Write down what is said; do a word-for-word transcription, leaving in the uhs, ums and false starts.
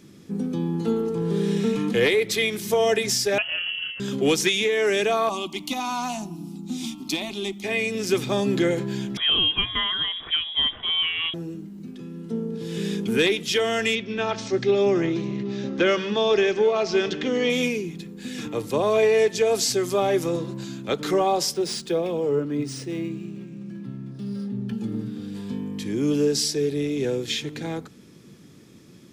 eighteen forty-seven was the year it all began. Deadly pains of hunger, they journeyed not for glory, their motive wasn't greed. A voyage of survival across the stormy sea to the city of Chicago.